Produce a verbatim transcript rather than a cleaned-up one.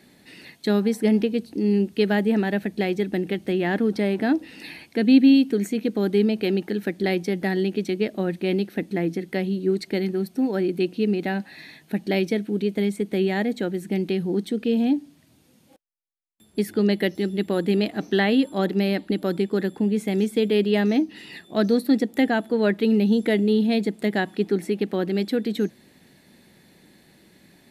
चौबीस घंटे के के बाद ही हमारा फर्टिलाइज़र बनकर तैयार हो जाएगा। कभी भी तुलसी के पौधे में केमिकल फर्टिलाइज़र डालने की जगह ऑर्गेनिक फर्टिलाइज़र का ही यूज करें दोस्तों। और ये देखिए मेरा फर्टिलाइज़र पूरी तरह से तैयार है, चौबीस घंटे हो चुके हैं। इसको मैं करती हूँ अपने पौधे में अप्लाई और मैं अपने पौधे को रखूँगी सेमी शेड एरिया में। और दोस्तों जब तक आपको वाटरिंग नहीं करनी है, जब तक आपकी तुलसी के पौधे में छोटी छोटी